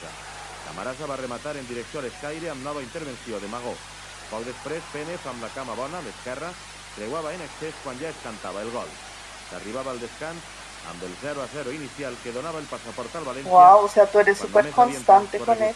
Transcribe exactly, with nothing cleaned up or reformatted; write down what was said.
Camarasa va rematar en direcció a l'escaire amb nova intervenció de Magó. Poc després, Pénez, amb la cama bona, l'esquerra, creuava en excés quan ja es cantava el gol. S'arribava al descans amb el cero a cero inicial que donava el passaport al València. Wow, o sea, tú eres súper constante con eso.